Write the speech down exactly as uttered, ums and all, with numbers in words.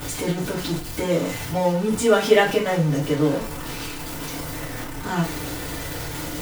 してる時ってもう道は開けないんだけど、あ